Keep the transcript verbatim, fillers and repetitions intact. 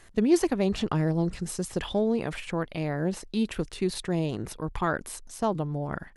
The music of ancient Ireland consisted wholly of short airs, each with two strains, or parts, seldom more.